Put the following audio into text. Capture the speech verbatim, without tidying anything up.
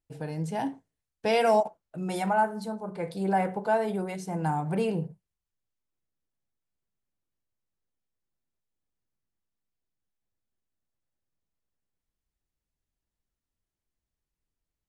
diferencia, pero me llama la atención porque aquí la época de lluvia es en abril.